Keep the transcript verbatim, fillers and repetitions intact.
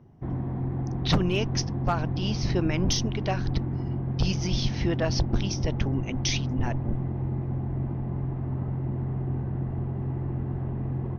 Zunächst war dies für Menschen gedacht, die sich für das Priestertum entschieden hatten.